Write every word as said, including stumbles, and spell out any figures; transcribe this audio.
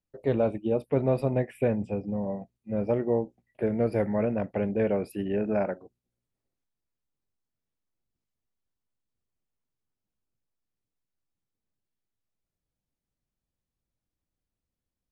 Que las guías pues no son extensas, no, no es algo que uno se demora en aprender o sí es largo.